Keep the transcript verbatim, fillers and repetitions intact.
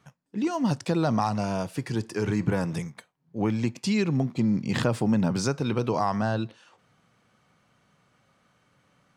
اليوم هتكلم عن فكرة الريبراندنج، واللي كتير ممكن يخافوا منها، بالذات اللي بدوا أعمال